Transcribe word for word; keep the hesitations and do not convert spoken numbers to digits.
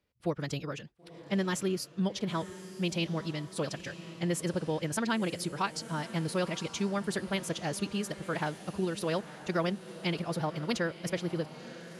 for preventing erosion. And then lastly, mulch can help maintain a more even soil temperature. And this is applicable in the summertime when it gets super hot uh, and the soil can actually get too warm for certain plants, such as sweet peas that prefer to have a cooler soil to grow in. And it can also help in the winter, especially if you live